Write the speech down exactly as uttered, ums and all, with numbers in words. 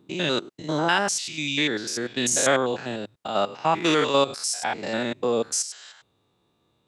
You know, in the last few years, there have been several kind of uh, popular books, academic books,